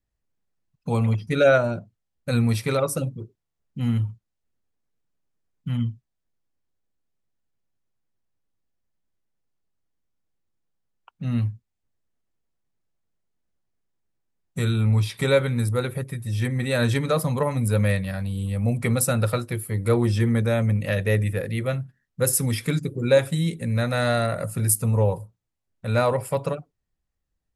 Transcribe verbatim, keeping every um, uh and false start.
هو المشكلة المشكلة أصلا في... مم. مم. مم. المشكلة بالنسبة لي في حتة الجيم دي، أنا الجيم ده أصلا بروحه من زمان، يعني ممكن مثلا دخلت في جو الجيم ده من إعدادي تقريبا. بس مشكلتي كلها فيه إن أنا في الاستمرار، اللي أنا أروح فترة